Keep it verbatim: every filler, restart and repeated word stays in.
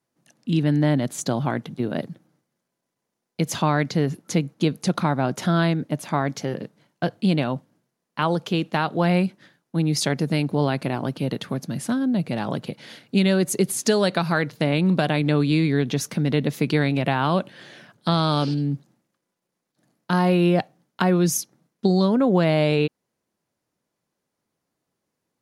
even then it's still hard to do it. It's hard to, to give, to carve out time. It's hard to, uh, you know, allocate that way when you start to think, well, I could allocate it towards my son. I could allocate, you know, it's, it's still like a hard thing, but I know you, you're just committed to figuring it out. Um, I, I was blown away